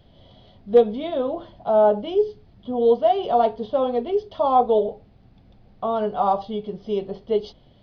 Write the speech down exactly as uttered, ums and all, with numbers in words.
The view, uh, these tools, they like the sewing, and these toggle on and off so you can see it, the stitch.